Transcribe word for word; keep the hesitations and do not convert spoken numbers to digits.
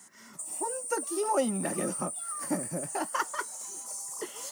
ほんとキモいんだけど